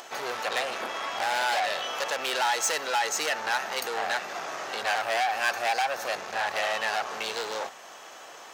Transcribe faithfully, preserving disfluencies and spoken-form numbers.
ซูมจะไม่ก็จะมีลายเส้นลายเสี้ยนนะให้ดูนะนี่นะแท้งาแท้ร้อยเปอร์เซ็นต์งาแท้นะครับนี่คือ